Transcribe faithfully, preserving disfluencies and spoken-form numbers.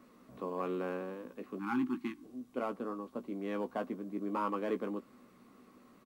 Al, ai funerali, perché tra l'altro erano stati i miei avvocati per dirmi ma magari per